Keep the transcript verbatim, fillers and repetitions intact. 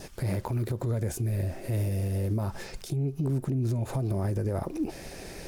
えー、この曲がですね、えー、まあキングクリムゾンファンの間では